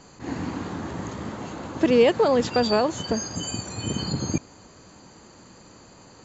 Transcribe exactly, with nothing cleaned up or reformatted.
привет малыш пожалуйста